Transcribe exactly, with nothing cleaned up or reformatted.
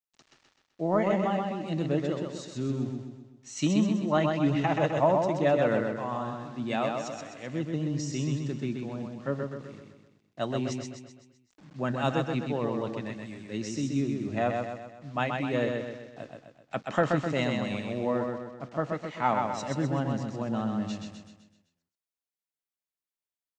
Or it might be individuals who seem like you have it all together on the outside. Everything seems to be going perfectly. At least when other people are looking at you, they see you. You have, might be a, a, a perfect family or a perfect house. Everyone is going on a mission.